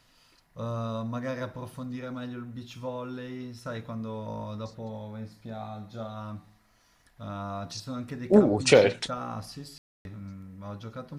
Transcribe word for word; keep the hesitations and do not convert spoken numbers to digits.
Uh, magari approfondire meglio il beach volley, sai, quando dopo vai in spiaggia, uh, ci sono anche dei Uh, campi in certo. città, sì, sì, mm, ho giocato un